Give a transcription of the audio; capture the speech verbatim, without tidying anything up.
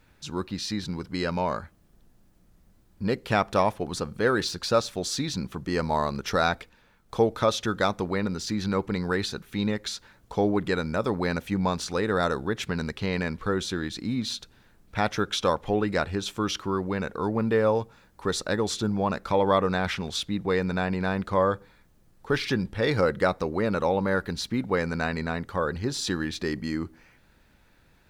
his rookie season with B M R. Nick capped off what was a very successful season for B M R on the track. Cole Custer got the win in the season-opening race at Phoenix. Cole would get another win a few months later out at Richmond in the K and N Pro Series East. Patrick Starpoli got his first career win at Irwindale. Chris Eggleston won at Colorado National Speedway in the ninety-nine car. Christian Payhood got the win at All-American Speedway in the ninety-nine car in his series debut.